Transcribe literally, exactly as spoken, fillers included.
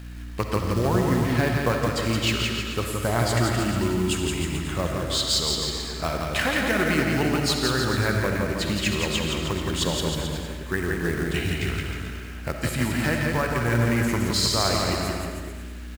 But the more you headbutt the teacher, the faster he moves when he recovers. So, uh, kind of got to be a little bit sparing when headbutting the teacher, else you're putting yourself in greater and greater danger. Uh, if you headbutt an enemy from the side,